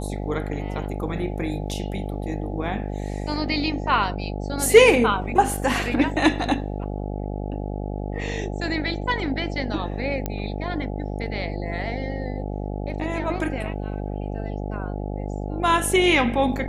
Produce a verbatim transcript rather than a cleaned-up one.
sicura che li tratti come dei principi, tutti e due. Sono degli infami, sono sì, degli infami. Basta. Sono in il cane invece no, vedi, il cane è più fedele, è, effettivamente eh, perché... è una qualità del cane questa. Ma sì, è un po' un